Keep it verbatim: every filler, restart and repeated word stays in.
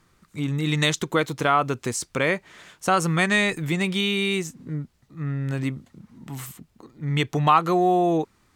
или, или нещо, което трябва да те спре. Сега за мен винаги нали, ми е помагало